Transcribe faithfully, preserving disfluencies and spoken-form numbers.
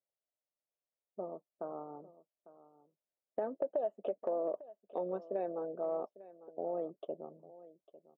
そうか。ジャンププラス結構面白い漫画多いけどな。